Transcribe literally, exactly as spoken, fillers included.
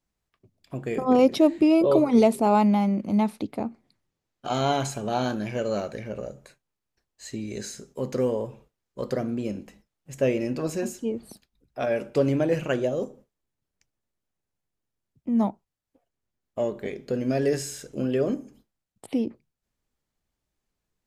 Ok, ok, No, de ok. hecho viven como en la Ok. sabana en, en África. Ah, sabana, es verdad, es verdad. Sí, es otro, otro ambiente. Está bien, entonces, Así es. a ver, ¿tu animal es rayado? No, Ok, ¿tu animal es un león? sí,